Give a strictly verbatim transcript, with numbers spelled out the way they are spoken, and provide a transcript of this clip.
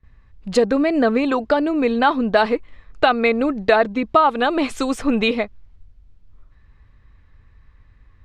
ਜਦੋਂ ਮੈਂ ਨਵੇਂ ਲੋਕਾਂ ਨੂੰ ਮਿਲਣਾ ਹੁੰਦਾ ਹੈ ਤਾਂ ਮੈਨੂੰ ਡਰ ਦੀ ਭਾਵਨਾ ਮਹਿਸੂਸ ਹੁੰਦੀ ਹੈ।